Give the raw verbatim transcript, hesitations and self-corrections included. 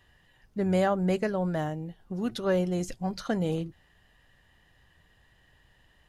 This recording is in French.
Le maire mégalomane voudrait les entraîner